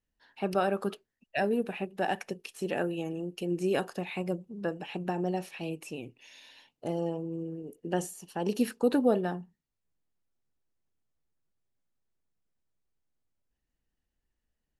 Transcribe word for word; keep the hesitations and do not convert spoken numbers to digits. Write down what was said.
بحب اقرا كتب كتير قوي، وبحب اكتب كتير قوي، يعني يمكن دي اكتر حاجة ب- بحب اعملها في حياتي يعني. أم، بس فليكي في الكتب ولا؟